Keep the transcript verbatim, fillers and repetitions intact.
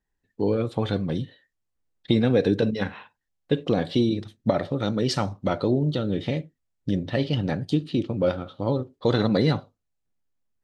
của phẫu thuật thẩm mỹ. Khi nói về tự tin nha, tức là khi bà phẫu thuật thẩm mỹ xong, bà có muốn cho người khác nhìn thấy cái hình ảnh trước khi phẫu bà phẫu phẫu thuật thẩm mỹ không?